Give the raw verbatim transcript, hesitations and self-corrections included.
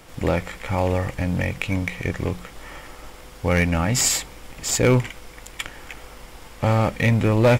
black color and making it look very nice. So uh, in the left